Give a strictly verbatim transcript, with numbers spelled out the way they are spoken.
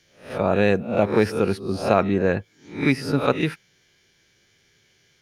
fare da questo responsabile. Qui si sono fatti